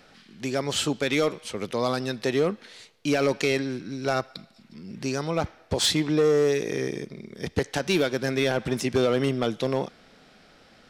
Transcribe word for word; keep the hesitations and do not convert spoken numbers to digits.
digamos, superior, sobre todo al año anterior, y a lo que la, digamos, las posibles eh, expectativas que tendrías al principio de la misma, el tono